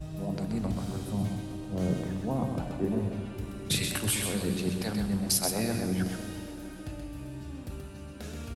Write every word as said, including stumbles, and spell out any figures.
À un moment donné, donc devant euh, du mois, j'ai clôturé, j'ai terminé mon salaire et du coup,